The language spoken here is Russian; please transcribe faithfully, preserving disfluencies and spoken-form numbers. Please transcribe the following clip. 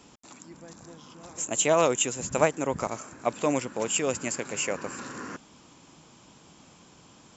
Сначала я учился вставать на руках, а потом уже получилось несколько счетов.